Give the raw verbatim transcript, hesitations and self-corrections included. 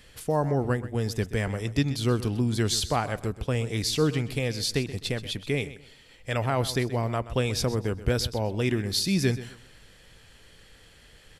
far more ranked wins than Bama and didn't deserve to lose their spot after playing a surging Kansas State in a championship game. And Ohio State, while not playing some of their best ball later in the season,